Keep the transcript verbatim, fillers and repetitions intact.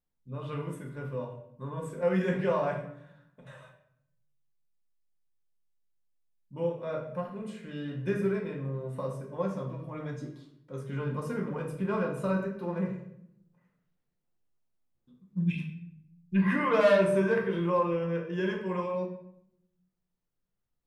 Non, j'avoue, c'est très fort. Non, non, c'est... Ah oui, d'accord, ouais. Bon, euh, par contre, je suis désolé, mais mon... Enfin, c'est... en vrai, c'est un peu problématique. Parce que j'en ai pensé, mais mon head spinner vient de s'arrêter de tourner. Du coup, bah, c'est-à-dire que je vais devoir le- y aller pour le relancer.